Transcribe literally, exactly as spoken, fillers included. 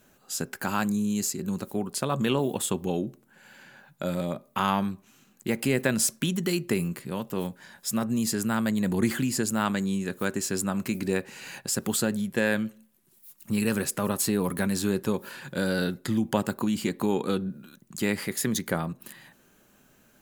setkání s jednou takovou docela milou osobou a jaký je ten speed dating, jo, to snadné seznámení nebo rychlé seznámení, takové ty seznamky, kde se posadíte někde v restauraci, organizuje to e, tlupa takových jako e, těch, jak se mi říká,